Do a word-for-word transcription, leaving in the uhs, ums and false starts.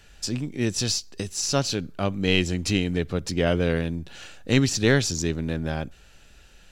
So it's just it's such an amazing team they put together, and Amy Sedaris is even in that.